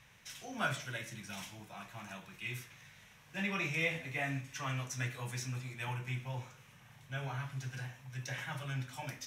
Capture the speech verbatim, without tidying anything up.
almost related example that I can't help but give. Is anybody here, again, trying not to make it obvious, I'm looking at the older people, know what happened to the, de the de Havilland Comet?